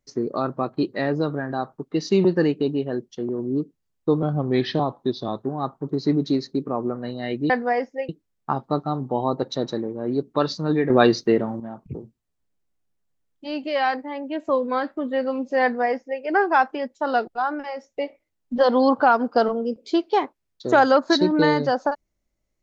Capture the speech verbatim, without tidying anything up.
से। और बाकी एज अ फ्रेंड आपको किसी भी तरीके की हेल्प चाहिए होगी तो मैं हमेशा आपके साथ हूँ, आपको किसी भी चीज की प्रॉब्लम नहीं आएगी। एडवाइस दे। आपका काम बहुत अच्छा चलेगा, ये पर्सनल एडवाइस दे रहा हूँ मैं आपको। ठीक है यार, थैंक यू सो मच। मुझे तुमसे एडवाइस लेके ना काफी अच्छा लगा, मैं इस पे जरूर काम करूंगी। ठीक है, चलो चलो फिर ठीक है। मैं जैसा